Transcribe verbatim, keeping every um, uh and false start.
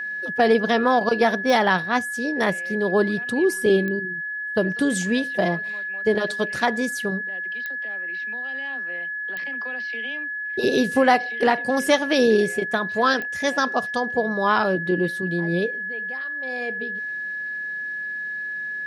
Il fallait vraiment regarder à la racine, à ce qui nous relie tous, et nous sommes tous juifs, euh, c'est notre tradition. Et il faut la, la conserver, et c'est un point très important pour moi euh, de le souligner.